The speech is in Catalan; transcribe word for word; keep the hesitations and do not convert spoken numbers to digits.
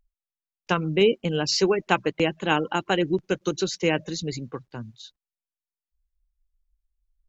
També en la seva etapa teatral ha aparegut per tots els teatres més importants.